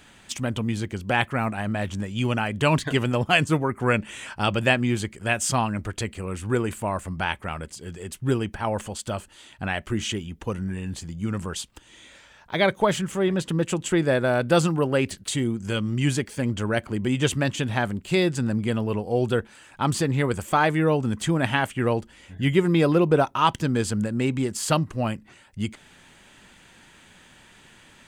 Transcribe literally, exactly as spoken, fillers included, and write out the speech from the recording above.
instrumental music as background. I imagine that you and I don't, given the lines of work we're in. Uh, but that music, that song in particular, is really far from background. It's it, it's really powerful stuff, and I appreciate you putting it into the universe. I got a question for you, Mister Mitcheltree, that uh, doesn't relate to the music thing directly, but you just mentioned having kids and them getting a little older. I'm sitting here with a five-year-old and a two-and-a-half-year-old. You're giving me a little bit of optimism that maybe at some point you